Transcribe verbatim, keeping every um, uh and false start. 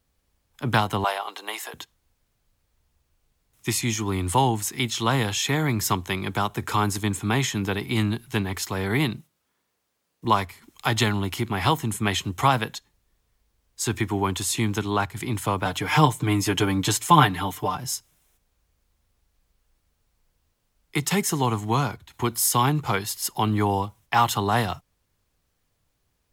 about the layer underneath it. This usually involves each layer sharing something about the kinds of information that are in the next layer in. Like, I generally keep my health information private, so people won't assume that a lack of info about your health means you're doing just fine health-wise. It takes a lot of work to put signposts on your outer layer.